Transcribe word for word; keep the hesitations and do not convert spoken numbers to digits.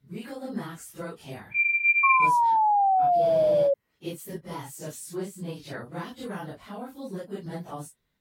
Ricola Max Throat Care. It's the best of Swiss nature wrapped around a powerful liquid menthol